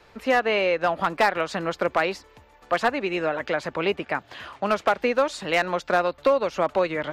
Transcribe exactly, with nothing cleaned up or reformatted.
La de don Juan Carlos en nuestro país pues ha dividido a la clase política. Unos partidos le han mostrado todo su apoyo y